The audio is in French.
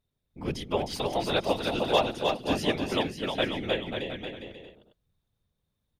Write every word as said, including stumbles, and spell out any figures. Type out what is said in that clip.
Gaudiband sortant de la porte de droite, deuxième plan, allumé.